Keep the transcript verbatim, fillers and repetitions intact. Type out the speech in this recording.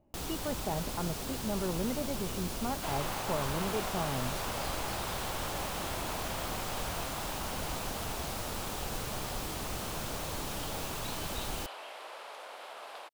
fifty percent on the Sleep Number limited edition Smart Egg for a limited time.